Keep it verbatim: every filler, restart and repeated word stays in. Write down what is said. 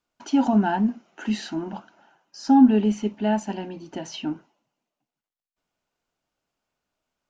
Tiroman, plus sombre, semble laisser place à la méditation.